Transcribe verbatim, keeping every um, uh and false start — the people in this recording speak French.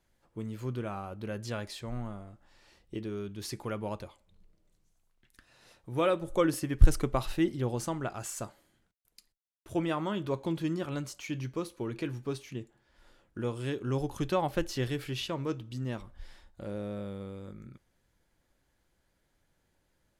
au niveau de la, de la direction euh, et de, de ses collaborateurs. Voilà pourquoi le C V presque parfait, il ressemble à ça. Premièrement, il doit contenir l'intitulé du poste pour lequel vous postulez. Le, ré, le recruteur, en fait, il réfléchit en mode binaire. Euh,